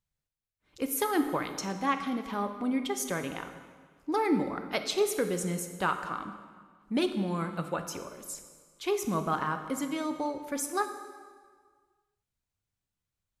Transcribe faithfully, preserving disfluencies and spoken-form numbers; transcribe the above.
It's so important to have that kind of help when you're just starting out. Learn more at chase for business dot com. Make more of what's yours. Chase mobile app is available for select